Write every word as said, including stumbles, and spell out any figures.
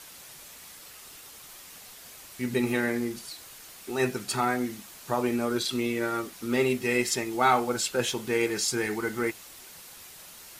you've been here any length of time, you've probably noticed me uh, many days saying, wow, what a special day it is today. What a great